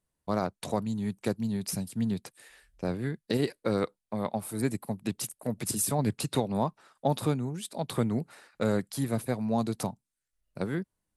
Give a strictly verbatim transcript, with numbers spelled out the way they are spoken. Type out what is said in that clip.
Voilà, trois minutes, quatre minutes, cinq minutes. T'as vu? Et euh, euh, on faisait des, comp- des petites compétitions, des petits tournois entre nous, juste entre nous, euh, qui va faire moins de temps. T'as vu?